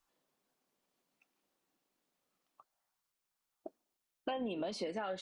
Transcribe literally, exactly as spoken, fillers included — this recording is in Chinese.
那你们学校